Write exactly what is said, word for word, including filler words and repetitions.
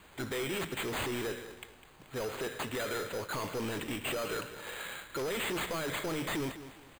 debatees, but you'll see that they'll fit together, they'll complement each other. Galatians five twenty-two